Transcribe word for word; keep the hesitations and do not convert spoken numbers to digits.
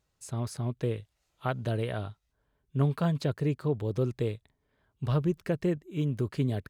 ᱥᱟᱶ ᱥᱟᱶᱛᱮ ᱟᱫ ᱫᱟᱲᱮᱭᱟᱜᱼᱟ ᱱᱚᱝᱠᱟᱱ ᱪᱟᱹᱠᱨᱤ ᱠᱚ ᱵᱚᱫᱚᱞ ᱛᱮ ᱵᱷᱟᱹᱵᱤᱛ ᱠᱟᱛᱮᱫ ᱤᱧ ᱫᱩᱠᱷᱤᱧ ᱟᱴᱠᱟᱨᱟ ᱾